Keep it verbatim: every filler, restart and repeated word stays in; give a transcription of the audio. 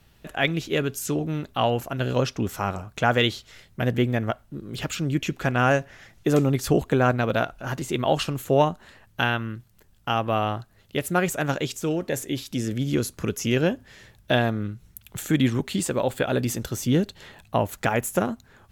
eigentlich eher bezogen auf andere Rollstuhlfahrer. Klar werde ich meinetwegen dann, ich habe schon einen YouTube-Kanal, ist auch noch nichts hochgeladen, aber da hatte ich es eben auch schon vor. Ähm, aber jetzt mache ich es einfach echt so, dass ich diese Videos produziere, ähm, für die Rookies, aber auch für alle, die es interessiert, auf Guidestar.